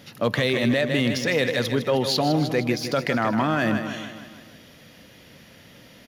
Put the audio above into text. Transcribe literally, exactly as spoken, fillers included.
Okay, okay and that, and that being said, as with those songs that get stuck in our mind,